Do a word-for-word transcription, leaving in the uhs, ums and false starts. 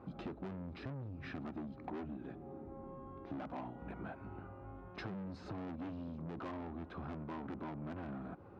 که غنچه می شود ای گل لبان من. چون سایه‌ای نگاه تو همواره با من است.